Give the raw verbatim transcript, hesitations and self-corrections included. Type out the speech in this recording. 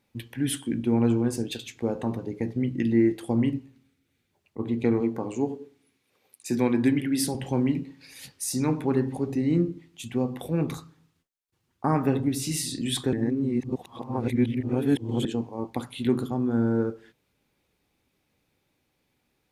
De plus que dans la journée, ça veut dire que tu peux atteindre les quatre mille, les trois mille kilocalories par jour. C'est dans les deux mille huit cents à trois mille. Sinon, pour les protéines, tu dois prendre un virgule six jusqu'à un virgule huit par kilogramme. Euh,